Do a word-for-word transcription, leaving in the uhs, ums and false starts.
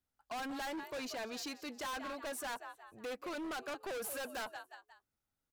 Online पैशां विशीं तूं जागरूक आसा देखून म्हाका खोस जाता.